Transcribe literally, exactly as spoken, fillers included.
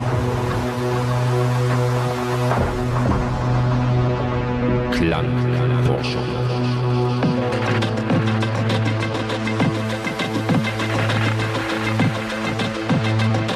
Klangforschung.